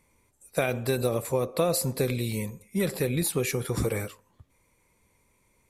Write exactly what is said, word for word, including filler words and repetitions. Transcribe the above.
Tɛedda-d ɣef waṭas n talliyin, yal tallit s wacu tufrar.